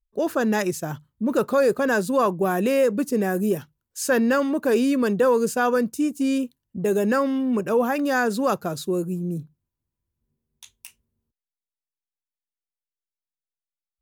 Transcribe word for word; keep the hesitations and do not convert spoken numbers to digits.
ƙofar na isa, muka kauye kana zuwa Gwale Bitinariya. Sannan muka yi Mandawari sabon titi daga nan mu ɗau hanya zuwa kasuwar Rimi.